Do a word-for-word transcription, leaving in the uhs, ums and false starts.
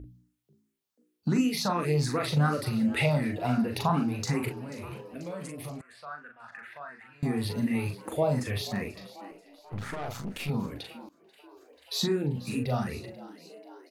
Lee saw his rationality impaired and autonomy taken away, emerging from the asylum after five years in a quieter state, but far from cured. Soon he died,